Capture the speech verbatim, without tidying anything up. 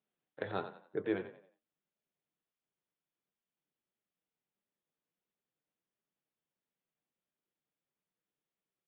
Ajá, ¿qué tiene?